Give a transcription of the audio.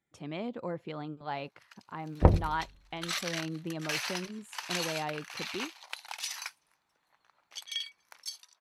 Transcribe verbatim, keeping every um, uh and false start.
timid or feeling like I'm not entering the emotions in a way I could be.